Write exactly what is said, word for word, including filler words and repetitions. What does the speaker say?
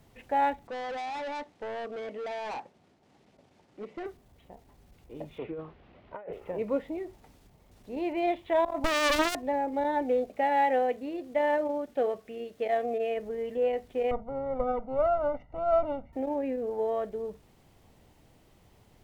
Как померла. И все? Еще. А, еще. И больше нет? Тебе что было, маменька, родить да утопить, а мне бы легче было бы в речную воду.